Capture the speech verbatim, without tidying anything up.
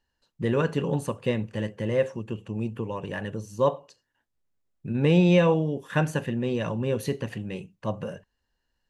دلوقتي الأونصة بكام؟ تلاتة آلاف وتلتمية دولار، يعني بالظبط مية وخمسة في المية أو مية وستة في المية. طب